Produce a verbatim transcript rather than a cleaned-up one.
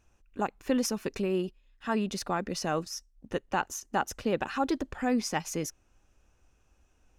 like philosophically, how you describe yourselves, that that's that's clear. But how did the processes